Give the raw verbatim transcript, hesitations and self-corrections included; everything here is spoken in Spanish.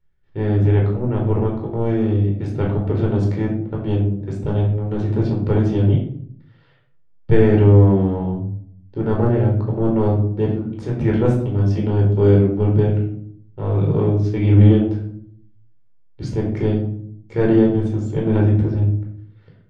Eh, sería como una forma como de estar con personas que también están en una situación parecida a mí, pero de una manera como no de sentir lástima, sino de poder volver o, o seguir viviendo. ¿Usted qué, qué haría en esas, en esa situación?